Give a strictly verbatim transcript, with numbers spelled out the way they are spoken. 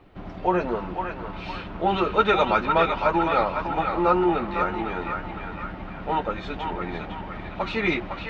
올해는 오늘 어제가 마지막 하루냐 한번 끝났는 건지 아니면 오늘까지 있을지 모르겠네요. 확실히